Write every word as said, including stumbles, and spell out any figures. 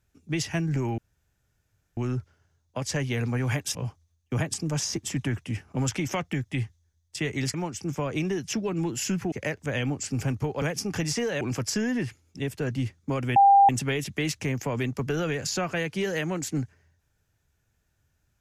hvis han lovede at tage Hjalmar Johansen. Johansen var sindssygt dygtig, og måske for dygtig til at elske Amundsen for at indlede turen mod Sydpol. Alt, hvad Amundsen fandt på. Og Johansen kritiserede Amundsen for tidligt, efter at de måtte vende tilbage til basecamp for at vente på bedre vejr. Så reagerede Amundsen